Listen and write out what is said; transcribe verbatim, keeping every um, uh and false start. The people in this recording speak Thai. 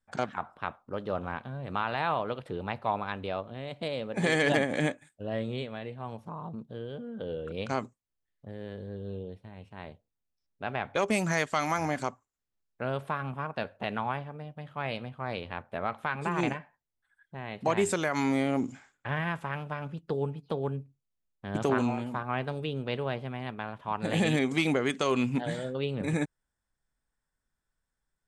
ขับขับรถยนต์มาเอ้ยมาแล้วแล้วก็ถือไม้กลองมาอันเดียวเอ้ยมาดิเพื่อนอะไรอย่างงี้มาที่ห้องซ้อมเออเอออย่างงี้ครับเออเออใช่ใช่แล้วแบบ แล้วเพลงไทยฟังมั่งไหมครับเออฟังฟังแต่แต่น้อยครับไม่ไม่ค่อยไม่ค่อยครับแต่ว่าฟังได้นะใช่ใช่บอดี้สแลมอ่าฟังฟังพี่ตูนพี่ตูนเออฟังพี่ตูนฟังอะไรต้องวิ่งไปด้วยใช่ไหมมาราธอนอะไรอย่างงี้วิ่งแบบพี่ตูนเออวิ่งแบบ